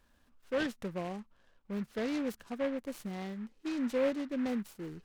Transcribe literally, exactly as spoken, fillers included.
First of all, when Freddie was covered with the sand, he enjoyed it immensely.